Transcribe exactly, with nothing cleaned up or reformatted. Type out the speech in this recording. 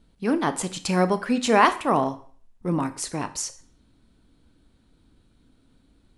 "You're not such a terrible creature after all," remarked Scraps.